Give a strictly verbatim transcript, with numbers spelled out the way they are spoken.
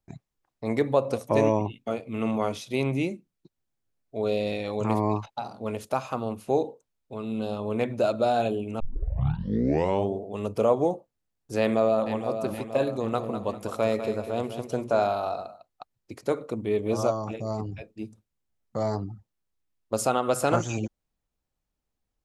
هنجيب بطيختين اه. من ام عشرين دي و... اه. ونفتحها ونفتحها من فوق ون... ونبدأ بقى ال- ونضربه زي ما بقى، ونحط فيه تلج وناكل بطيخية كده، فاهم؟ شفت انت تيك توك بي- بيظهر اه. عليه فاهم. الفيديوهات دي. فاهم. بس انا بس انا حاسس.